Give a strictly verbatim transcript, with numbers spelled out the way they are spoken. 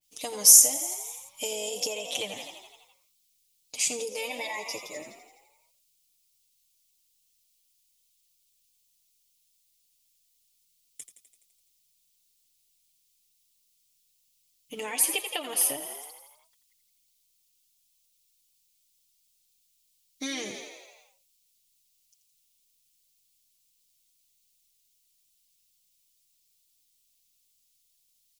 Diploması e, gerekli mi? Düşüncelerini merak ediyorum. Üniversite diploması? Hmm.